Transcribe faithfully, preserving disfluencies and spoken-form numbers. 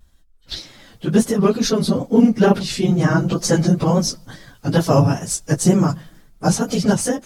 Du bist ja wirklich schon so unglaublich vielen Jahren Dozentin bei uns an der V H S. Erzähl mal, was hat dich nach Selbst